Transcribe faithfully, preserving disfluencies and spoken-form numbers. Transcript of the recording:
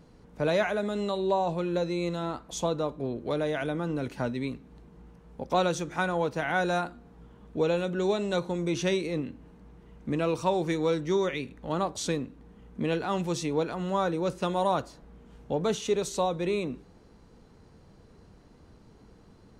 فلا يعلمن الله الذين صدقوا ولا يعلمن الكاذبين. وقال سبحانه وتعالى: ولنبلونكم بشيء من الخوف والجوع ونقص من الأنفس والأموال والثمرات وبشر الصابرين